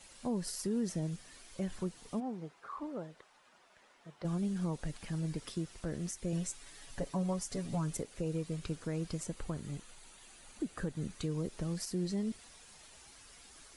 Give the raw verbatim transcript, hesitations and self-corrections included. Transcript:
Oh, Susan, if we only could. A dawning hope had come into Keith Burton's face, but almost at once it faded into gray disappointment. We couldn't do it, though, Susan.